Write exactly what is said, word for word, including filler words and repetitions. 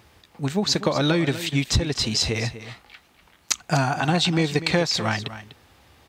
we've also got a load of utilities here. Uh, and as you move the cursor around,